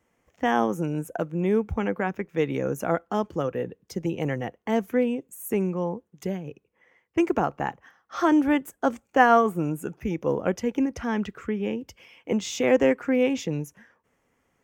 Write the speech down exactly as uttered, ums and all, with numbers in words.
Thousands of new pornographic videos are uploaded to the internet every single day. Think about that. Hundreds of thousands of people are taking the time to create and share their creations